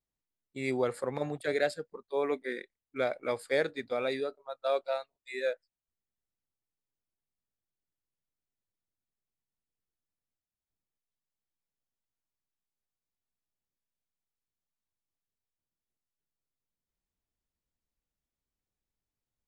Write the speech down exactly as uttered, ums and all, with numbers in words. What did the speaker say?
Y de igual forma, muchas gracias por todo lo que, la, la oferta y toda la ayuda que me has dado acá dando ideas.